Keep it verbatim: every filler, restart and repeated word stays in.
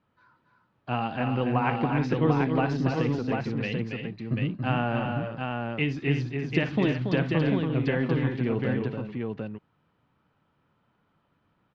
Uh, and the uh, lack of mistakes, or the less mistakes that they do make, that they do make uh, uh, is, is, is definitely, definitely, definitely a very different field than